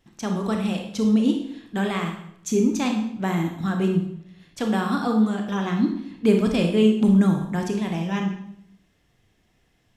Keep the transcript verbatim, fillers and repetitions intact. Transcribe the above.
trong mối quan hệ Trung Mỹ, đó là chiến tranh và hòa bình. Trong đó ông lo lắng điểm có thể gây bùng nổ đó chính là Đài Loan.